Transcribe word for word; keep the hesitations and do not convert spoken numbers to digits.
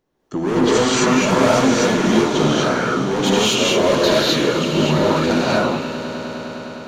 The world's first round and vehicle matter was just so taxi as born in hell.